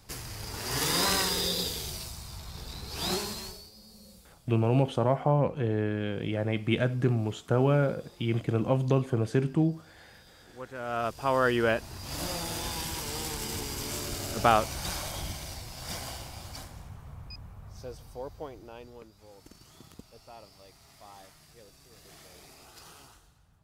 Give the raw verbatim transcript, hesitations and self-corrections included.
دوناروما بصراحة آه، يعني بيقدم مستوى يمكن الأفضل في مسيرته. What uh, power are you at? About. It says four point nine one volts. That's out of like five. Yeah, let's see what it says.